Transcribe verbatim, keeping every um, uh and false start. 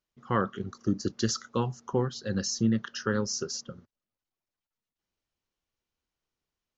The park includes a disc golf course and a scenic trail system.